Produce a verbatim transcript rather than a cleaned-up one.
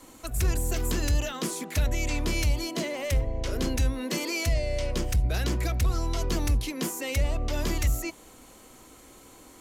Satır satır al şu kaderimi eline. Döndüm deliye, ben kapılmadım kimseye böylesi.